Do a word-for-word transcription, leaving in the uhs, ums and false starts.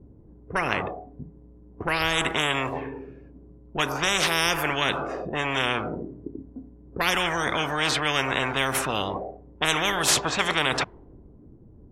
Pride. Pride in what they have and what, in the pride over, over Israel and, and their fall. And what we're specifically going to talk